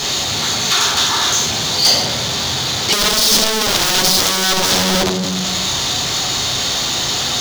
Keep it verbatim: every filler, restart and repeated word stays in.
Песня